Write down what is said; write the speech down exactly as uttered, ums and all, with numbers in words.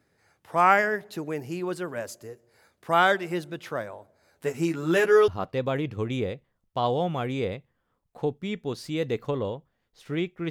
prior to when he was arrested, prior to his betrayal, that he literally হাতে বাড়ি ধৰিয়ে পাও মাৰিয়ে খপি পচিয়ে দেখল শ্ৰীকৃষ্ণ